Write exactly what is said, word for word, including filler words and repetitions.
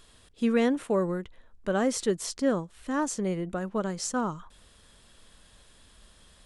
He ran forward, but I stood still, fascinated by what I saw.